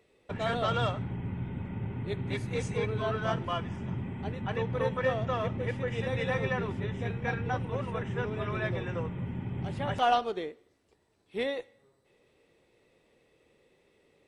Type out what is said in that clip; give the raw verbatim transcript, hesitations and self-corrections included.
एकतीस एक दोन हजार बावीस आणि तोपर्यंत हे पैसे दिले गेले नव्हते. शेतकऱ्यांना दोन वर्ष मिळवल्या गेलेलं होतं. अशा काळामध्ये हे